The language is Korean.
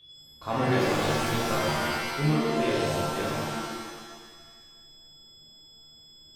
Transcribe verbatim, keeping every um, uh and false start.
감옥에서 잡히겠다가 꿈을 꾸게 되었는데요.